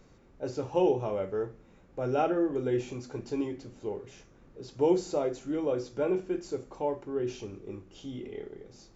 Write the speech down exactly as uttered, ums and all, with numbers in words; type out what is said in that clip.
As a whole, however, bilateral relations continue to flourish, as both sides realize benefits of cooperation in key areas.